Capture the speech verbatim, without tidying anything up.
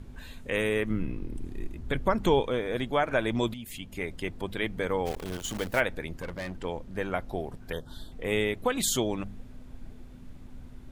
Eh, per quanto eh, riguarda le modifiche che potrebbero eh, subentrare per intervento della Corte, eh, quali sono